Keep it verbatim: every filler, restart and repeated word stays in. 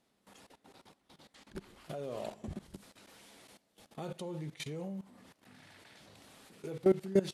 Alors, introduction. La population